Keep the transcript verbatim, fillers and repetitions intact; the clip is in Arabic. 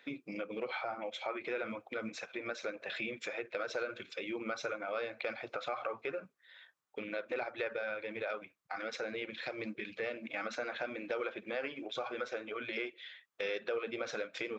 كنا بنروح انا واصحابي كده لما كنا مسافرين مثلا تخييم في حته مثلا في الفيوم مثلا او ايا كان حته صحراء وكده. كنا بنلعب لعبه جميله قوي، يعني مثلا ايه بنخمن بلدان، يعني مثلا اخمن دوله في دماغي وصاحبي مثلا يقول لي ايه آه، الدوله دي مثلا فين